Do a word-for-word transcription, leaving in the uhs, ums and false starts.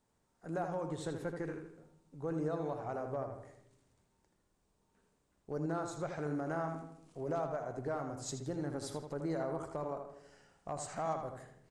لا هوجس الفكر قل يلا على بابك، والناس بحر المنام ولا بعد قامت، سجل نفس في الطبيعة واختر أصحابك.